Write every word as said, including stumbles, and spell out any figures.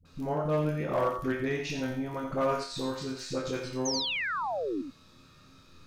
Mortality or predation of human caused sources such as drought,